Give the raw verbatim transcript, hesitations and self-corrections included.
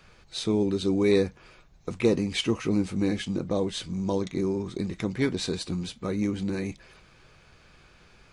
sold as a way of getting structural information about molecules into computer systems by using a